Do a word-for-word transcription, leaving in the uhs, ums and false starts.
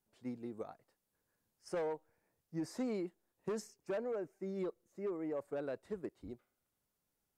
completely right. So you see his general the theory of relativity